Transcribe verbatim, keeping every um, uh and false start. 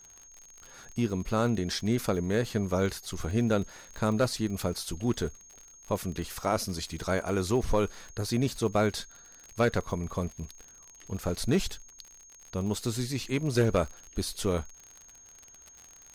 Ihrem Plan, den Schneefall im Märchenwald zu verhindern, kam das jedenfalls zugute. Hoffentlich fraßen sich die drei alle so voll, dass sie nicht so bald weiterkommen konnten. Und falls nicht, dann musste sie sich eben selber bis zur